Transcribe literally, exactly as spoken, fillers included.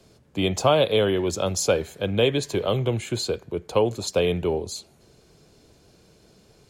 The entire area was unsafe, and neighbors to Ungdomshuset were told to stay indoors.